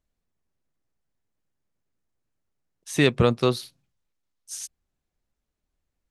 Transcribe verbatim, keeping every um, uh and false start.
Sí, de pronto, s-